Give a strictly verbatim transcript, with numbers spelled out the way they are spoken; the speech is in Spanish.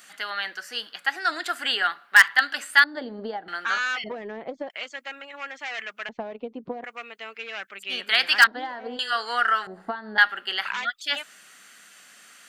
este momento, sí. Está haciendo mucho frío. Va, está empezando el invierno, entonces... Ah, bueno, eso eso también es bueno saberlo, para saber qué tipo de ropa me tengo que llevar, porque... Sí, tráete campera, abrigo, gorro, bufanda, porque las Aquí... noches...